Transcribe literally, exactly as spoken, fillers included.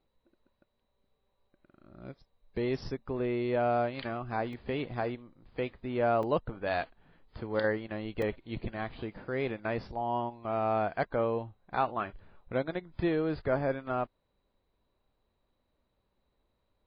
Uh, that's basically, uh, you know, how you fake how you fake the uh, look of that, to where you know you get you can actually create a nice long uh, echo outline. What I'm going to do is go ahead and uh,